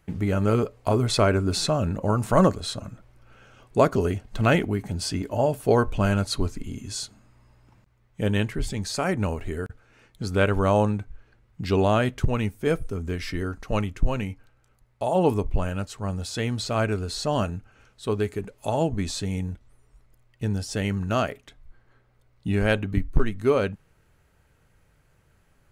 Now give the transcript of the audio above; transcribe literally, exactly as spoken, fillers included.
be on the other side of the sun or in front of the sun. Luckily, tonight we can see all four planets with ease. An interesting side note here is that around July twenty-fifth of this year, twenty twenty, all of the planets were on the same side of the sun, so they could all be seen in the same night. You had to be pretty good